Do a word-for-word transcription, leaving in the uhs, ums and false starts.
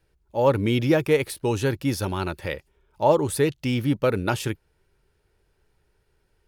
اور میڈیا کے ایکسپوژر کی ضمانت ہے اور اسے ٹی وی پر نشر